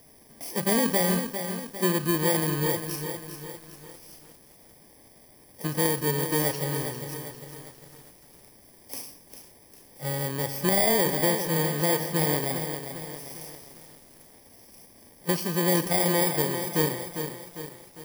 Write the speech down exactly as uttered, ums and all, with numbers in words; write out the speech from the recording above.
If anything, we would be learning this compared to the lesson. And the smell is eventually no smell of it. This is an impairment of the